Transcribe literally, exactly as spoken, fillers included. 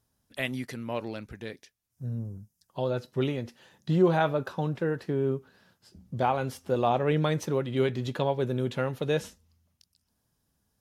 and you can model and predict. Mm. Oh, that's brilliant. Do you have a counter to balance the lottery mindset? What did you did you come up with a new term for this?